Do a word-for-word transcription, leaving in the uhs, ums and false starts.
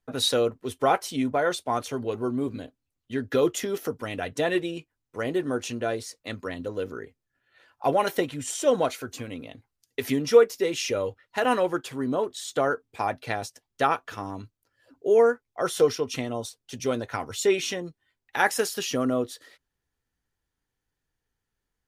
episode was brought to you by our sponsor, Woodward Movement, your go-to for brand identity, branded merchandise, and brand delivery. I want to thank you so much for tuning in. If you enjoyed today's show, head on over to remote start podcast dot com or our social channels to join the conversation, access the show notes,